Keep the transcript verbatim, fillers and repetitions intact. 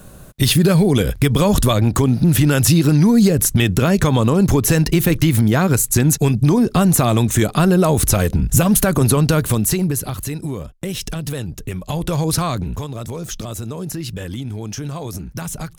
Ich wiederhole, Gebrauchtwagenkunden finanzieren nur jetzt mit drei Komma neun Prozent effektivem Jahreszins und null Anzahlung für alle Laufzeiten. Samstag und Sonntag von zehn bis achtzehn Uhr. Echt Advent im Autohaus Hagen, Konrad-Wolf-Straße neunzig, Berlin-Hohenschönhausen. Das Aktion